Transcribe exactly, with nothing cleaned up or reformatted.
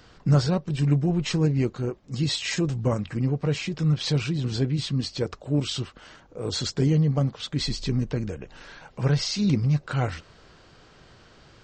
На Западе у любого человека есть счет в банке, у него просчитана вся жизнь в зависимости от курсов, состояния банковской системы и так далее. В России, мне кажется,